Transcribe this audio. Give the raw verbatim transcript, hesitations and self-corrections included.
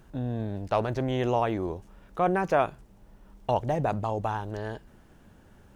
อืมแต่มันจะมีรอยอยู่ก็น่าจะออกได้แบบเบาบางนะ